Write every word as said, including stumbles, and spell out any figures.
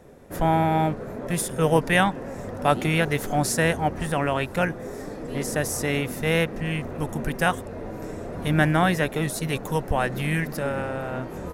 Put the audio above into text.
Enfants plus européens pour accueillir des Français en plus dans leur école. Et ça s'est fait plus, beaucoup plus tard. Et maintenant, ils accueillent aussi des cours pour adultes. Euh